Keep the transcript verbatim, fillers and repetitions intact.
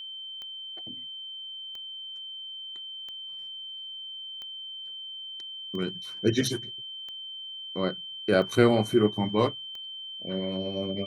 Oui. Et, ouais. Et après, on fait le combat. On